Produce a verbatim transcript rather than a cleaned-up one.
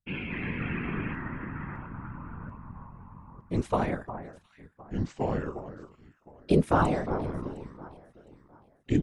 In fire. In fire. In fire. In